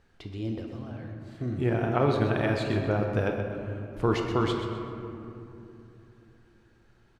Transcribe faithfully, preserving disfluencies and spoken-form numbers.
to the end of the letter. Hmm. Yeah, I was going to ask you about that first person.